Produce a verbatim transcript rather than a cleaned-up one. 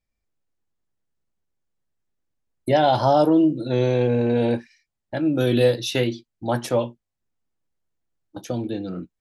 Ya Harun eee, hem böyle şey maço, maço mu denir ona?